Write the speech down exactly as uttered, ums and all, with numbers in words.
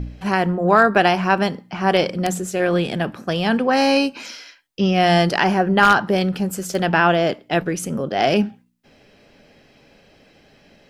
had more, but I haven't had it necessarily in a planned way. And I have not been consistent about it every single day.